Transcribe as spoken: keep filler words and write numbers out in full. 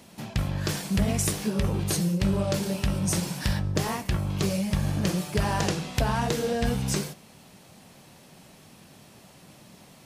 Mexico to New Orleans and back again. I've got a bottle of tequila.